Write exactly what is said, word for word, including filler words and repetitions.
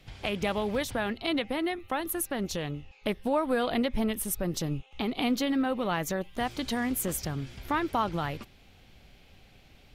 a double wishbone independent front suspension, a four-wheel independent suspension, an engine immobilizer theft deterrent system, front fog light,